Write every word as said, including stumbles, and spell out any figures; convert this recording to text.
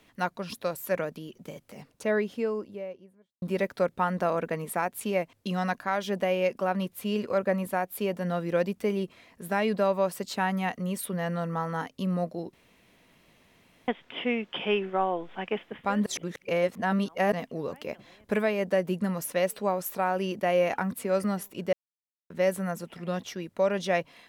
nakon što se rodi dete. Terry Hill je direktor Panda organizacije i ona kaže da je glavni cilj organizacije da novi roditelji znaju da ova osjećanja nisu nenormalna i mogu Panda je nami jedne uloge. Prva je da dignemo svest u Australiji da je anksioznost i vezana za trudnoću i porođaj